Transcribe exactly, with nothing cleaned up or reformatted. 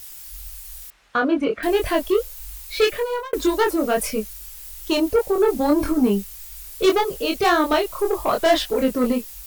আমি যেখানে থাকি সেখানে আমার যোগাযোগ আছে, কিন্তু কোনো বন্ধু নেই এবং এটা আমায় খুব হতাশ করে তোলে।